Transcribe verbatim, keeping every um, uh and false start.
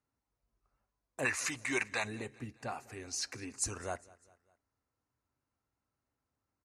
Elle figure dans l'épitaphe inscrite sur la